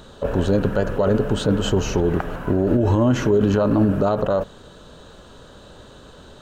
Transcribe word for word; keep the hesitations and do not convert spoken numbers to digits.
Aposenta, perde quarenta por cento do seu soldo. O, o rancho ele já não dá para